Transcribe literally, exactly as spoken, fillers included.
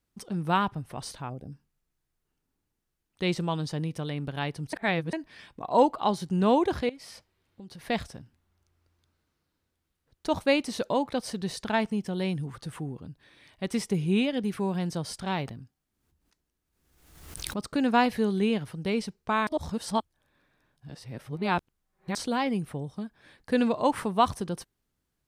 een wapen vasthouden. Deze mannen zijn niet alleen bereid om te schrijven, maar ook als het nodig is om te vechten. Toch weten ze ook dat ze de strijd niet alleen hoeven te voeren. Het is de Heere die voor hen zal strijden. Wat kunnen wij veel leren van deze paar leiding volgen, kunnen we ook verwachten dat